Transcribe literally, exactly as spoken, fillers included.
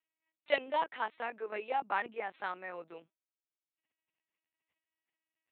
ਚੰਗਾ ਖਾਸਾ ਗਵੱਈਆ ਬਣ ਗਿਆ ਸਾਂ ਮੈਂ ਉਦੋਂ।